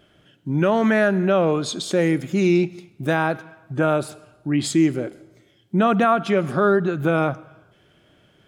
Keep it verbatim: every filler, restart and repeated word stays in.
No man knows save he that doth receive it. No doubt you have heard the